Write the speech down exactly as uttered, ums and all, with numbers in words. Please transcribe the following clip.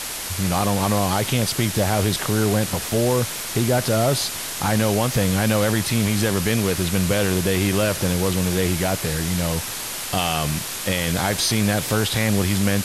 You know, I don't, I don't know. I can't speak to how his career went before he got to us. I know one thing. I know every team he's ever been with has been better the day he left than it was when the day he got there, you know. Um, and I've seen that firsthand, what he's meant